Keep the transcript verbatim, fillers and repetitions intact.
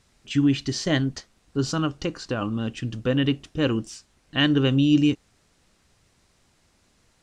Jewish descent, the son of textile merchant Benedict Perutz and of Emilia